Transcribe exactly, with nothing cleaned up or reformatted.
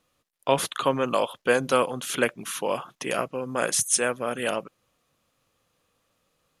Oft kommen auch Bänder und Flecken vor, die aber meist sehr variabel sind.